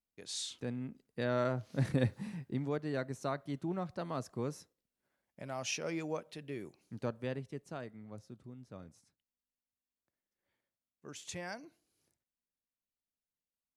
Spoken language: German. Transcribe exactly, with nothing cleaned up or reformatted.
Yes. Denn er, ihm wurde ja gesagt, geh du nach Damaskus. And I'll show you what to do. Und dort werde ich dir zeigen, was du tun sollst. Verse ten.